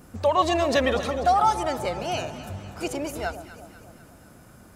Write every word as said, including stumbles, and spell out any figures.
떨어지는 재미로 타고 떨어지는 재미? 그게 재밌으면